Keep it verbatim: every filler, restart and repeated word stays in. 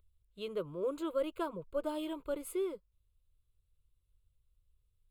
இந்த மூன்று வரிக்கா முப்பதாயிரம் பரிசு?